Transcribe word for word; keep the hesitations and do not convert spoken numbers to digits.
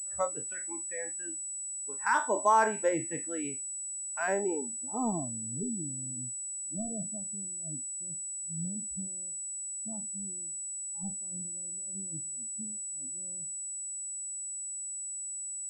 overcome the circumstances with half a body, basically. I mean, golly, man. What a fucking, like, just mental, fuck you, I'll find a way. Everyone says, I can't, I will.